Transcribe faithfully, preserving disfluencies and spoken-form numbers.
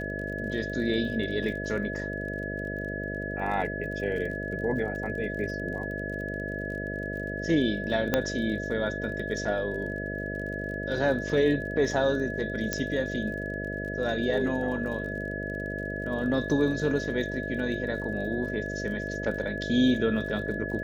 Yo estudié ingeniería electrónica. Ah, qué chévere. Supongo que es bastante difícil, ¿no? Sí, la verdad sí fue bastante pesado. O sea, fue pesado desde principio a fin. Todavía Uy, no, no. no, no, no tuve un solo semestre que uno dijera como, uff, este semestre está tranquilo, no tengo que preocuparme